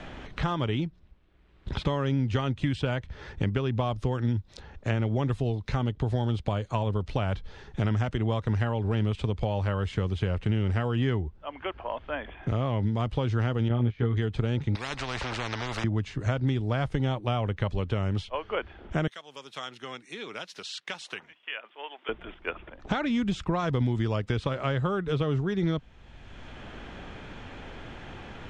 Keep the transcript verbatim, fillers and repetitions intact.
comedy starring John Cusack and Billy Bob Thornton, and a wonderful comic performance by Oliver Platt. And I'm happy to welcome Harold Ramis to the Paul Harris Show this afternoon. How are you? I'm good, Paul. Thanks. Oh, my pleasure having you on the show here today. And congratulations on the movie, which had me laughing out loud a couple of times. Oh, good. And a couple of other times going, ew, that's disgusting. Yeah, it's a little bit disgusting. How do you describe a movie like this? I, I heard, as I was reading up